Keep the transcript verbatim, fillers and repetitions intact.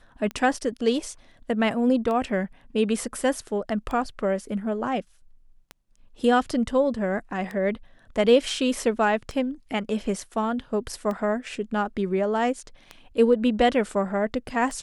I trust at least that my only daughter may be successful and prosperous in her life. He often told her, I heard, that if she survived him and if his fond hopes for her should not be realized, it would be better for her to cast